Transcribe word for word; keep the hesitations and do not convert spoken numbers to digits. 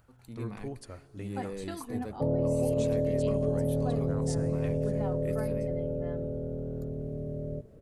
The reporter leaned up to check his operations without saying anything.